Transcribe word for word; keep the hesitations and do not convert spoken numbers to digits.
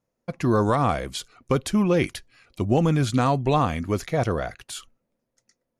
The doctor arrives, but too late. The woman is now blind with cataracts.